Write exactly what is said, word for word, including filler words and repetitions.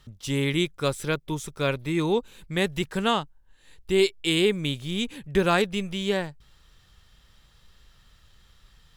जेह्ड़ी कसरत तुस करदे ओ में दिक्खनां ते एह् मिगी डराई दिंदी ऐ।